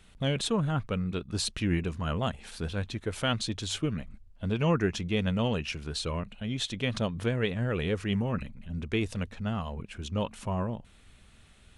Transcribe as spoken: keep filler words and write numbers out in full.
Now it so happened at this period of my life that I took a fancy to swimming, and in order to gain a knowledge of this art, I used to get up very early every morning and bathe in a canal which was not far off.